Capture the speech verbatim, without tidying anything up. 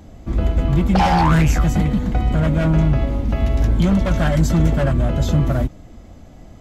Bitin kami guys kasi talagang yung pagkain sulit talaga, tapos yung price.